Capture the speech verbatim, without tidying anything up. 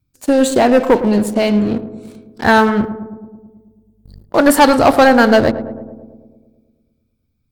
Tisch, ja, wir gucken ins Handy. Ähm, und es hat uns auch voneinander weg